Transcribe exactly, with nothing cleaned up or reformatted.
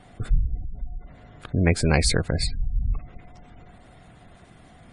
It makes a nice surface.